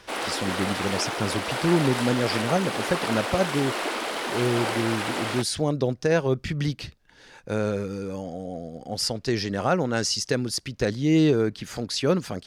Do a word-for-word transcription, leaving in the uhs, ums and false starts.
qui sont délivrés dans certains hôpitaux, mais de manière générale, en fait, on n'a pas de, euh, de, de soins dentaires publics. Euh, en, en santé générale, on a un système hospitalier euh, qui fonctionne, enfin qui,